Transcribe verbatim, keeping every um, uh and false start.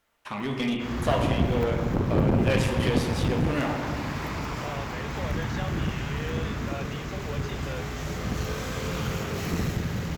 场又给你造成一个呃你在求学时期的困扰。呃，没错，这相比呃离中国近的。